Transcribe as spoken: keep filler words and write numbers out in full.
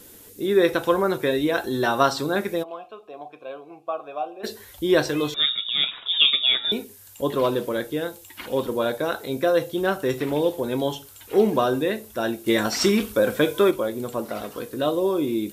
Y de esta forma nos quedaría la base. Una vez que tengamos esto, tenemos que traer un par de baldes y hacerlos. Otro balde por aquí, otro por acá. En cada esquina, de este modo, ponemos un balde, tal que así, perfecto. Y por aquí nos falta por este lado y